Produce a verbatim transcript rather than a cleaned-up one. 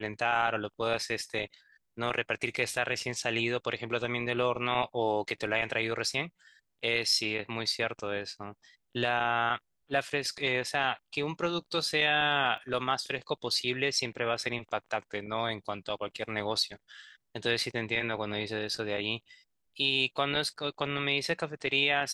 calentar o lo puedas, este, no repartir que está recién salido, por ejemplo, también del horno o que te lo hayan traído recién. Eh, sí, es muy cierto eso. La, la fres- eh, o sea, que un producto sea lo más fresco posible siempre va a ser impactante, ¿no? En cuanto a cualquier negocio. Entonces sí te entiendo cuando dices eso de allí. Y cuando es, cu- cuando me dices cafeterías,